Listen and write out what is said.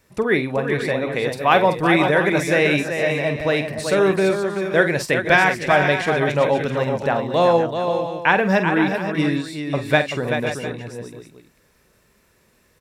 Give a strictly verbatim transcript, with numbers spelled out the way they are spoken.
three, when three, you're saying, okay, it's five on three, they're going to say and, and play conservative, they're going to stay back, try to make sure there's no open lanes down low. Adam Henrique is a veteran in this league.